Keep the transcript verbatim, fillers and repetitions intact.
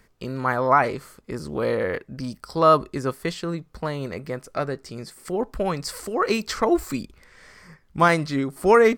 in my life is where the club is officially playing against other teams. Four points for a trophy. Mind you, for a